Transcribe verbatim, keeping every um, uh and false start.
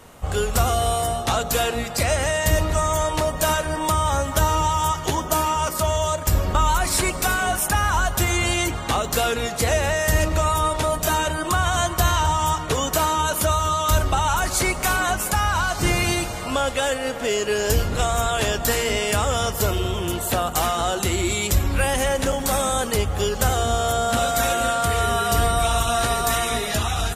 अगर कौम दरमांदा उदास और आशिकास्ता थी, अगर कौम दरमांदा उदास और आशिकास्ता थी, मगर फिर कायदे आज़म सा आली रहनुमा निकला।